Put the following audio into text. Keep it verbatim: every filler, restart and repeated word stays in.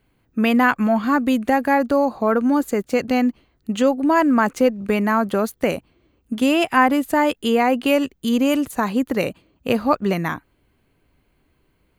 ᱢᱮᱱᱟᱜ ᱢᱚᱦᱟᱵᱤᱨᱫᱟᱹᱜᱟᱲ ᱫᱚ ᱦᱚᱲᱢᱚ ᱥᱮᱪᱮᱫ ᱨᱮᱱ ᱡᱳᱜᱢᱟᱱ ᱢᱟᱪᱮᱫ ᱵᱮᱱᱟᱣ ᱡᱚᱥᱛᱮ ᱜᱮᱟᱨᱮᱥᱟᱭ ᱮᱭᱟᱭᱜᱮᱞ ᱤᱨᱟᱹᱞ ᱥᱟᱹᱦᱤᱛ ᱨᱮ ᱮᱦᱚᱵ ᱞᱮᱱᱟ ᱾